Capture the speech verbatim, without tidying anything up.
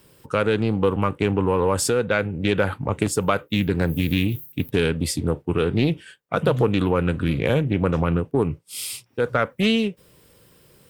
perkara ni bermakin berluasa dan dia dah makin sebati dengan diri kita di Singapura ni ataupun di luar negeri, eh, di mana-mana pun. Tetapi